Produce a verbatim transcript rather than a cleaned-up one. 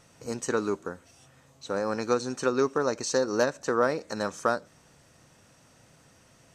into the looper. So when it goes into the looper, like I said, left to right and then front